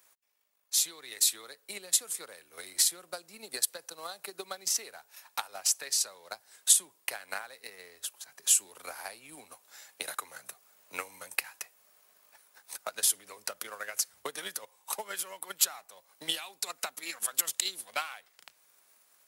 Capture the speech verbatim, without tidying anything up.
Signori e signore, il signor Fiorello e il signor Baldini vi aspettano anche domani sera, alla stessa ora, su canale, eh, scusate, su Rai uno. Mi raccomando, non mancate. Adesso mi do un tapiro, ragazzi. Avete visto come sono conciato? Mi autoattapiro, faccio schifo, dai.